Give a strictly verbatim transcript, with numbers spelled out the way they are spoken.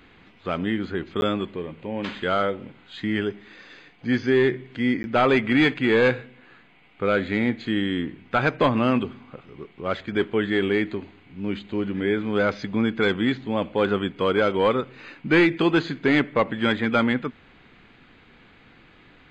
os amigos Refran, doutor Antônio, Tiago, Shirley, dizer que da alegria que é para a gente estar tá retornando. Eu acho que depois de eleito no estúdio mesmo, é a segunda entrevista, uma após a vitória e agora. Dei todo esse tempo para pedir um agendamento.